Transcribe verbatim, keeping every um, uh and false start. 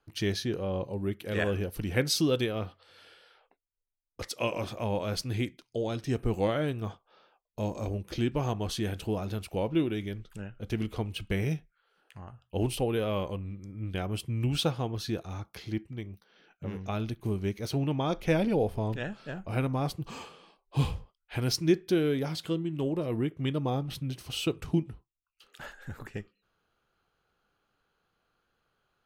Jesse og, og Rick allerede ja. her, fordi han sidder der og, og, og, og er sådan helt over alle de her berøringer, og, og hun klipper ham og siger, at han troede aldrig, han skulle opleve det igen, ja. at det ville komme tilbage. Ja. Og hun står der og, og nærmest nusser ham og siger, ah, klipningen er mm. aldrig gået væk. Altså hun er meget kærlig over for ham, ja, ja. og han er meget sådan, oh, han er sådan lidt, øh, jeg har skrevet mine noter, og Rick minder meget om sådan lidt forsømt hund. Okay.